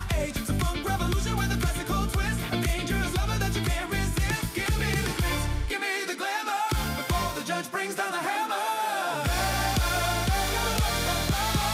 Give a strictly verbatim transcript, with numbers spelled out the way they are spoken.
Agents of funk revolution with a classical twist. A dangerous lover that you can't resist. Give me the glitz, give me the glamour, before the judge brings down the hammer.